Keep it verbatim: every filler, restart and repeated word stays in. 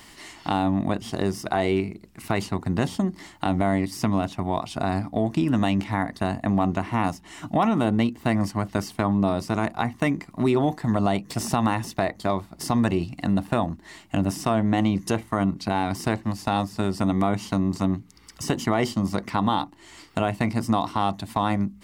um, which is a facial condition uh, very similar to what uh, Augie, the main character in Wonder, has. One of the neat things with this film, though, is that I, I think we all can relate to some aspect of somebody in the film. You know, there's so many different uh, circumstances and emotions and situations that come up that I think it's not hard to find